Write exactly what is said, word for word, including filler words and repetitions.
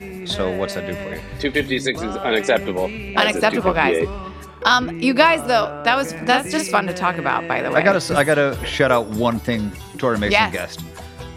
So what's that do for you? two fifty-six is unacceptable. Unacceptable, guys. Um, you guys, though, that was that's just fun to talk about. By the way, I gotta I gotta shout out one thing to our amazing yes. guest.